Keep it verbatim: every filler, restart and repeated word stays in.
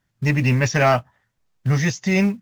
ne bileyim mesela lojistiğin